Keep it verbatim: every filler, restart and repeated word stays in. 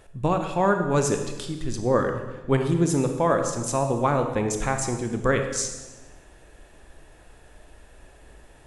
But hard was it to keep his word when he was in the forest and saw the wild things passing through the breaks.